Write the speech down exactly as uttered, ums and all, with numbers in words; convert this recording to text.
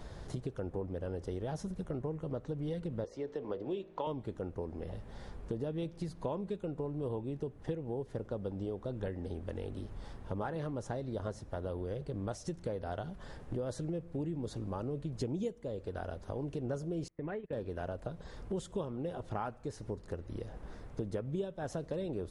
ठीक है, कंट्रोल में रहना चाहिए। रियासत के कंट्रोल का मतलब यह है कि बहसियत मजमूई कौम के कंट्रोल में है। तो जब एक चीज़ कौम के कंट्रोल में होगी तो फिर वो फ़िरका बंदियों का गढ़ नहीं बनेगी। हमारे यहाँ मसाइल यहाँ से पैदा हुए हैं कि मस्जिद का इदारा जो असल में पूरी मुसलमानों की जमीयत का एक इदारा था, उनके नज़्म इज्तिमाई का एक इदारा था, उसको हमने अफराद के सपुर्द कर दिया। तो जब भी आप ऐसा करेंगे